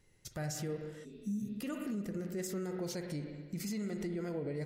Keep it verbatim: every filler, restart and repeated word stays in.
espacio. Y creo que el internet es una cosa que difícilmente yo me volvería